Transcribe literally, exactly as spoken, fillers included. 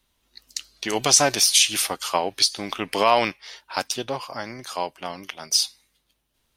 Die Oberseite ist schiefergrau bis dunkelbraun, hat jedoch einen graublauen Glanz.